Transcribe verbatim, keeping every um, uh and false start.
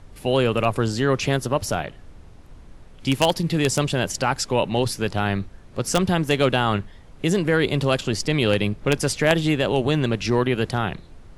folio that offers zero chance of upside. Defaulting to the assumption that stocks go up most of the time, but sometimes they go down, isn't very intellectually stimulating, but it's a strategy that will win the majority of the time.